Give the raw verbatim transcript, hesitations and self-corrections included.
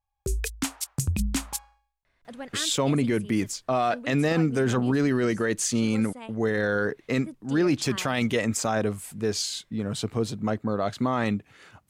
There's so many good beats. Uh, and then there's a really, really great scene where, and really to try and get inside of this, you know, supposed Mike Murdock's mind,